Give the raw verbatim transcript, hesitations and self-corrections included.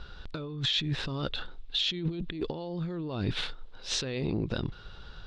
Oh, she thought she would be all her life saying them.